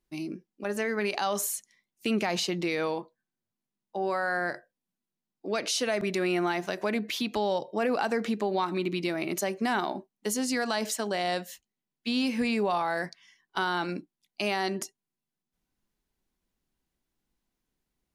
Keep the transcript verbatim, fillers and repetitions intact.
doing? What does everybody else think I should do? Or what should I be doing in life? Like, what do people, what do other people want me to be doing? It's like, no, this is your life to live. Be who you are. Um, and